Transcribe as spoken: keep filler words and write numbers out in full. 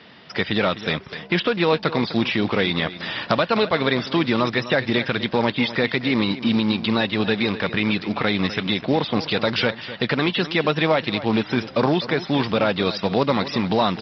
Федерации. И что делать в таком случае Украине? Об этом мы поговорим в студии. У нас в гостях директор дипломатической академии имени Геннадия Удовенко при МИД Украины Сергей Корсунский, а также экономический обозреватель и публицист русской службы радио «Свобода» Максим Блант.